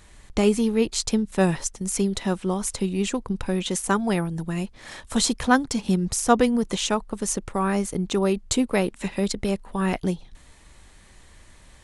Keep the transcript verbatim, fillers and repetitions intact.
Daisy reached him first and seemed to have lost her usual composure somewhere on the way, for she clung to him, sobbing with the shock of a surprise and joy too great for her to bear quietly.